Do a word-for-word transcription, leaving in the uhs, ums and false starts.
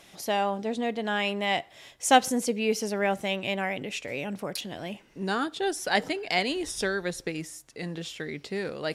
So there's no denying that substance abuse is a real thing in our industry, unfortunately. Not just, I think any service-based industry too. Like